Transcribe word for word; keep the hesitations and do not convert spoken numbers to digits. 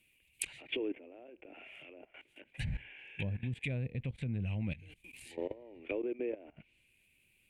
Atzo bezala, eta, ara. Ba, eguzkia etortzen dela, omen. Bon, gaude mea.